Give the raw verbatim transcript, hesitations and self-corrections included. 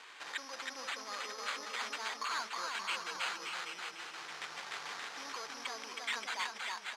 中国中国前往俄罗斯参加跨国运动员训练。英国听障率上涨。